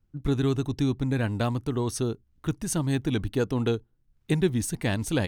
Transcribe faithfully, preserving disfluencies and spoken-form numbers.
പ്രതിരോധ കുത്തിവയ്പ്പിന്റെ രണ്ടാമത്തെ ഡോസ് കൃത്യസമയത്ത് ലഭിക്കാത്തോണ്ട് എന്റെ വിസ ക്യാൻസൽ ആയി.